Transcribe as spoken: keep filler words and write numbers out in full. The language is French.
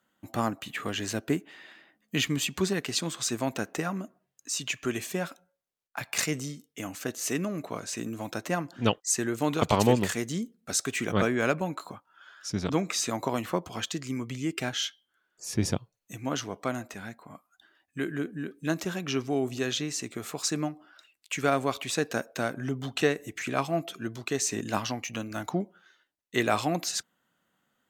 On parle, puis tu vois, j'ai zappé. Et je me suis posé la question sur ces ventes à terme, si tu peux les faire à crédit. Et en fait, c'est non, quoi. C'est une vente à terme. Non. C'est le vendeur qui te fait Apparemment, le non. crédit parce que tu l'as Ouais, pas eu à la banque, quoi. c'est ça. Donc, c'est encore une fois pour acheter de l'immobilier cash. C'est ça. Et moi, je vois pas l'intérêt, quoi. Le, le- le- l'intérêt que je vois au viager, c'est que forcément, tu vas avoir, tu sais, tu as le bouquet et puis la rente. Le bouquet, c'est l'argent que tu donnes d'un coup. Et la rente, c'est ce